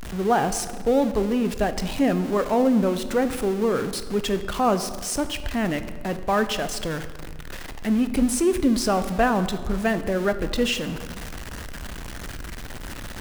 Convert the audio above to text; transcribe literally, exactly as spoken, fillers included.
Nevertheless, Bold believed that to him were owing those dreadful words which had caused such panic at Barchester, and he conceived himself bound to prevent their repetition.